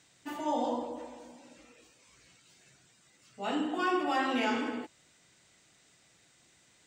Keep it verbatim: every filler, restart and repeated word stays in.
four, one point one m